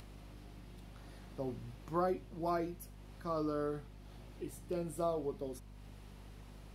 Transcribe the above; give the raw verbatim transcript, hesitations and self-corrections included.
The bright white color, it stands out with those